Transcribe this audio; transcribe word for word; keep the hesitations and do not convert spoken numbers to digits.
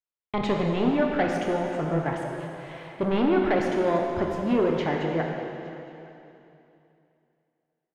Enter the Name Your Price tool from Progressive. The Name Your Price tool puts you in charge of your